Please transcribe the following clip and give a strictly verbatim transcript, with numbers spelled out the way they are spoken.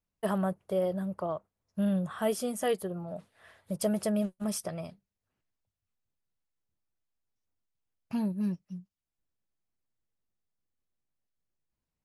ハマって、なんか、うん、配信サイトでもめちゃめちゃ見ましたね。うんうんうん。